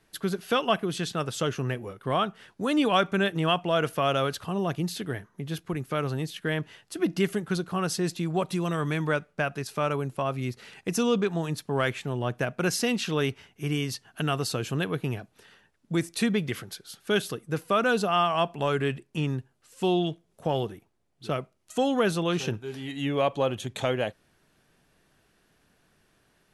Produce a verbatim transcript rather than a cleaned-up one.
because it felt like it was just another social network, right? When you open it and you upload a photo, it's kind of like Instagram. You're just putting photos on Instagram. It's a bit different because it kind of says to you, what do you want to remember about this photo in five years? It's a little bit more inspirational like that. But essentially, it is another social networking app with two big differences. Firstly, the photos are uploaded in full quality. So full resolution. So you uploaded to Kodak.